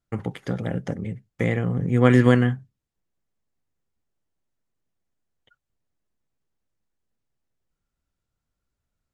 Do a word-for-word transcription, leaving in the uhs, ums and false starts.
Un poquito raro también, pero igual es buena.